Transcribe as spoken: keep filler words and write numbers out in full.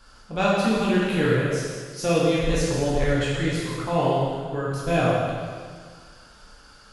About two hundred curates, so the Episcopal parish priests were called, were expelled.